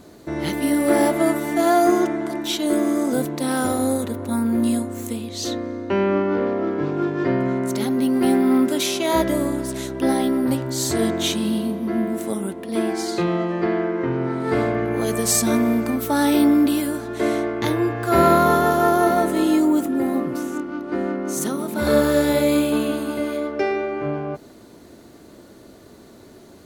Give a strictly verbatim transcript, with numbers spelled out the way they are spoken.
Have you ever felt the chill of doubt upon your face? Standing in the shadows, blindly searching for a place where the sun can find you and cover you with warmth. So have I.